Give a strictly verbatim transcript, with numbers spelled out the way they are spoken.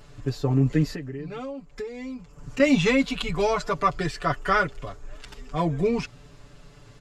Pessoal, não tem segredo. Não tem. Tem gente que gosta para pescar carpa. Alguns